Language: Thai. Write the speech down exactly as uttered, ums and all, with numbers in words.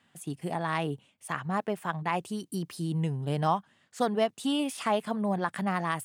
สีคืออะไรสามารถไปฟังได้ที่ อี พี หนึ่งเลยเนาะส่วนเว็บที่ใช้คำนวณลัคนารา